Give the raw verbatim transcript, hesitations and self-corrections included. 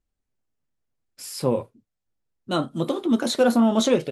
そう。まあ、もともと昔からその面白い人